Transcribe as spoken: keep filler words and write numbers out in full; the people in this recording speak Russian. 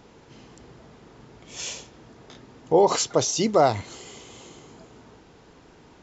ох спасибо